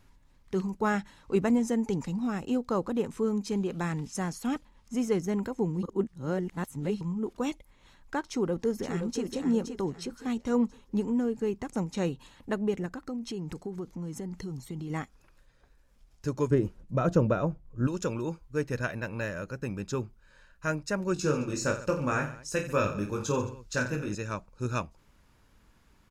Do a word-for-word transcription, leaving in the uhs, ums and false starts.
Từ hôm qua, Ủy ban Nhân dân tỉnh Khánh Hòa yêu cầu các địa phương trên địa bàn rà soát, di dời dân các vùng nguy cơ lũ quét. Các chủ đầu tư dự án chịu trách nhiệm tổ chức khai thông những nơi gây tắc dòng chảy, đặc biệt là các công trình thuộc khu vực người dân thường xuyên đi lại. Thưa quý vị, bão chồng bão, lũ chồng lũ gây thiệt hại nặng nề ở các tỉnh miền Trung. Hàng trăm ngôi trường bị sập tốc mái, sách vở bị cuốn trôi, trang thiết bị dạy học hư hỏng.